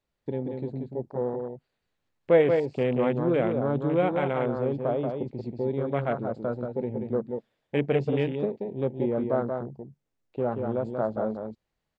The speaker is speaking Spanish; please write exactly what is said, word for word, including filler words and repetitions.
Creemos que es un poco, pues, que no ayuda, no ayuda al avance del país, porque sí podrían bajar las tasas, por ejemplo, el presidente le pide al banco que bajen las tasas